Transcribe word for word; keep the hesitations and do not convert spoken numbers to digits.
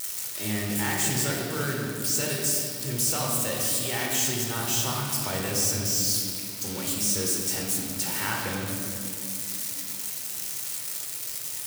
And actually, Zuckerberg said it himself that he actually is not shocked by this, since from what he says it tends to happen.